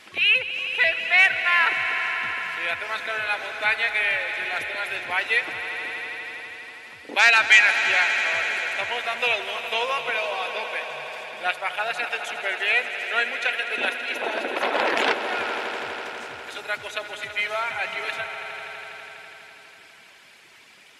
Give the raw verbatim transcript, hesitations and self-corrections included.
Y se enferma. Sí, hace más calor en la montaña que en las zonas del valle. Vale la pena esquiar, estamos dándolo todo, pero a tope. Las bajadas se hacen súper bien, no hay mucha gente en las pistas, es otra cosa positiva. Aquí ves a...